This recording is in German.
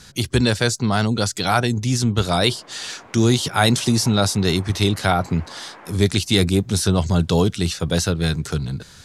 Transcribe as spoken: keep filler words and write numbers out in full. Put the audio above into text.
Ich bin der festen Meinung, dass gerade in diesem Bereich durch Einfließen lassen der Epithelkarten wirklich die Ergebnisse nochmal deutlich verbessert werden können.